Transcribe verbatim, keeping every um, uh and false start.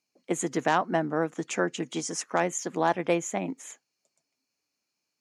is a devout member of The Church of Jesus Christ of Latter-day Saints.